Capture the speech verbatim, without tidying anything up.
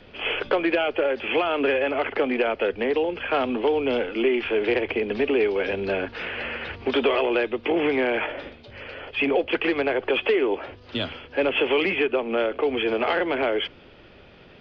Kandidaten uit Vlaanderen en acht kandidaten uit Nederland gaan wonen, leven, werken in de middeleeuwen. En uh, moeten door allerlei beproevingen zien op te klimmen naar het kasteel. Ja. En als ze verliezen, dan uh, komen ze in een armenhuis.